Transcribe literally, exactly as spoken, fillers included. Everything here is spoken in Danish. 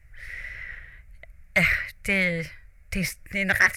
Ja, det, det, det er en ret